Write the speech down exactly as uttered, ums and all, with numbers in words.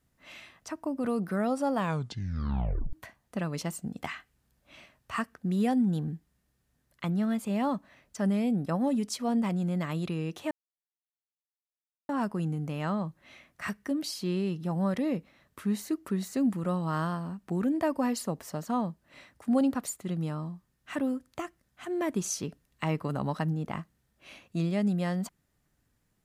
첫 곡으로 Girls Aloud 들어보셨습니다. 박미연님, 안녕하세요. 저는 영어 유치원 다니는 아이를 케어하고 있는데요. 가끔씩 영어를 불쑥불쑥 물어와 모른다고 할 수 없어서 굿모닝 팝스 들으며 하루 딱 한마디씩 알고 넘어갑니다. 일 년이면